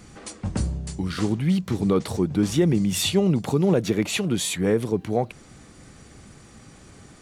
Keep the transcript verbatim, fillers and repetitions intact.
Aujourd'hui, pour notre deuxième émission, nous prenons la direction de Suèvre pour en...